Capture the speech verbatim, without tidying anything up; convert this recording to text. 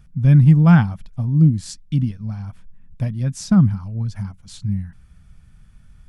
Then he laughed, a loose, idiot laugh that yet somehow was half a sneer.